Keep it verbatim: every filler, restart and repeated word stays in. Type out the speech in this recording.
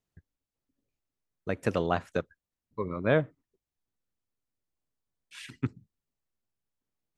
Like to the left of, we'll go there.